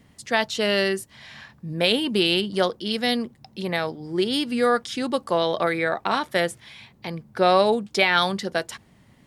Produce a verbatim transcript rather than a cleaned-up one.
stretches. Maybe you'll even, you know, leave your cubicle or your office and go down to the top